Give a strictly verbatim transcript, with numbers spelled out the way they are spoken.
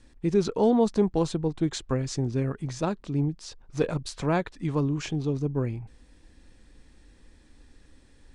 it is almost impossible to express in their exact limits the abstract evolutions of the brain.